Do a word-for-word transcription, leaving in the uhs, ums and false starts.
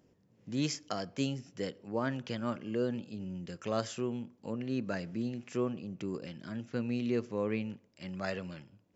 these are things that one cannot learn in the classroom only by being thrown into an unfamiliar foreign environment